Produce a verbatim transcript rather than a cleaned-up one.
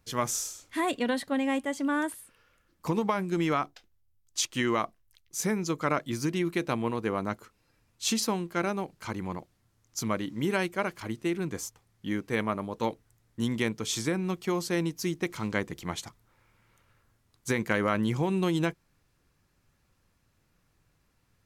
します。はい、よろしくお願いいたします。この番組は、地球は先祖から譲り受けたものではなく、子孫からの借り物、つまり未来から借りているんですというテーマのもと、人間と自然の共生について考えてきました。前回は日本の田舎